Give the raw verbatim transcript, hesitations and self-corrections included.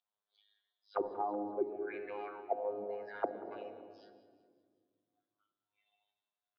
So how do you rename all these hurricanes?